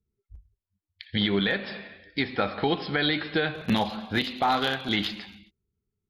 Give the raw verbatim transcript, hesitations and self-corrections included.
Violett ist das kurzwelligste noch sichtbare Licht.